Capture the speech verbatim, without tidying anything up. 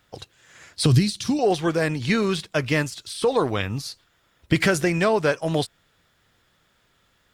So these tools were then used against SolarWinds because they know that almost